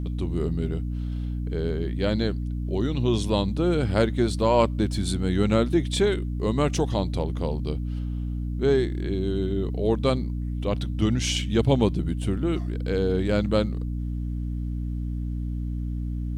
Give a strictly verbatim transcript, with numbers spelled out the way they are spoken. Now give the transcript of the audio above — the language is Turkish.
bu Ömer'i. Ee, yani oyun hızlandı, herkes daha atletizme yöneldikçe Ömer çok hantal kaldı. Ve e, oradan artık dönüş yapamadı bir türlü. E, yani ben